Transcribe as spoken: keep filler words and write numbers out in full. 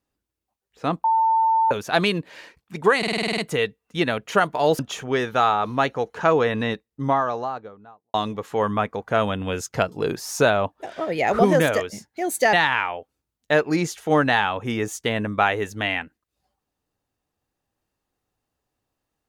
Some I mean, granted, you know, Trump also with uh, Michael Cohen at Mar-a-Lago not long before Michael Cohen was cut loose. So, oh yeah, well, who he'll knows? St- he'll step now. At least for now, he is standing by his man.